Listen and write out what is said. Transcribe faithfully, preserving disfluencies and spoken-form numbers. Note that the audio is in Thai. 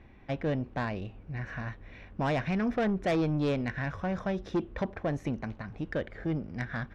เกินไปนะคะหมออยากให้น้องเฟิร์นใจเย็นๆนะคะค่อยๆ คิดทบทวนสิ่งต่างๆที่เกิดขึ้นนะคะ